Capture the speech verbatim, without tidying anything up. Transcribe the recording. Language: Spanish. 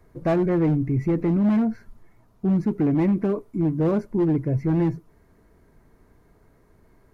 total de veintisiete números, un suplemento y dos publicaciones